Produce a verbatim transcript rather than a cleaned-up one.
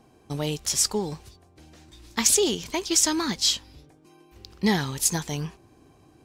on the way to school. I see. Thank you so much. No, it's nothing.